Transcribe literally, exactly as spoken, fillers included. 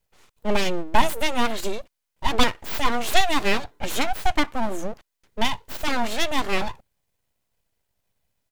on a une baisse d'énergie, eh ben, c'est en général, je ne sais pas pour vous, mais c'est en général